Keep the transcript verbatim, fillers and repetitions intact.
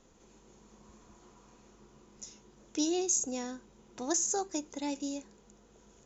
песня по высокой траве